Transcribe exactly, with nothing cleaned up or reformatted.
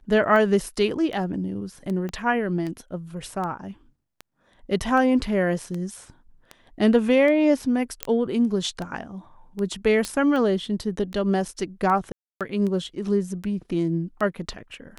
There are the stately avenues and retirement of Versailles, Italian terraces, and a various mixed Old English style, which bears some relation to the domestic Gothic or English Elizabethan architecture.